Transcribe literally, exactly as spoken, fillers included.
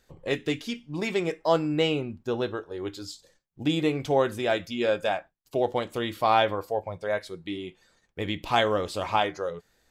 It, they keep leaving it unnamed deliberately, which is leading towards the idea that four point three five or four point three X would be maybe Pyros or Hydro.